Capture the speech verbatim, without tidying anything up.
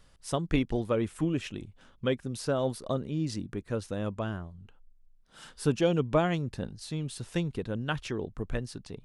Some people very foolishly make themselves uneasy because they are bound. Sir Jonah Barrington seems to think it a natural propensity.